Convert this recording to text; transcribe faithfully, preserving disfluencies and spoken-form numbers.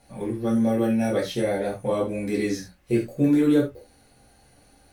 oluvannyuma lwa Nnaabakyala wa Bungereza. Ekkuumiro lya